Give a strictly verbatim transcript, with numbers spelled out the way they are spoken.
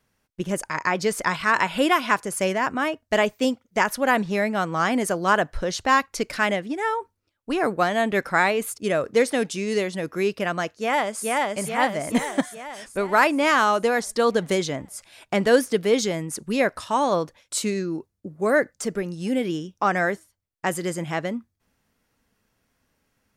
Because I, I just, I, ha- I hate I have to say that, Mike, but I think that's what I'm hearing online is a lot of pushback to kind of, you know, we are one under Christ. You know, there's no Jew, there's no Greek. And I'm like, yes, yes, in yes, heaven. Yes, yes, but yes, right now, there are still divisions. And those divisions, we are called to work to bring unity on earth as it is in heaven.